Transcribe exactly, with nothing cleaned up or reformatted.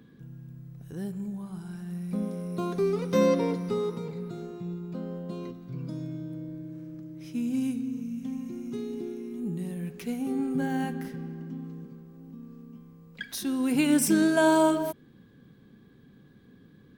then why? He never came back to his love.